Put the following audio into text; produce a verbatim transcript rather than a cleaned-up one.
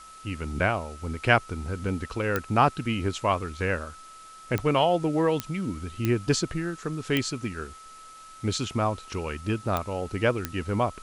Even now, when the captain had been declared not to be his father's heir, and when all the world knew that he had disappeared from the face of the earth, Missus Mountjoy did not altogether give him up.